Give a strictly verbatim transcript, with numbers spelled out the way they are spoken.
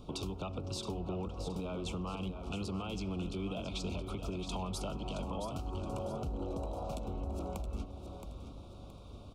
to look up at the scoreboard, all the overs remaining. And it was amazing when you do that, actually, how quickly the time started to go by.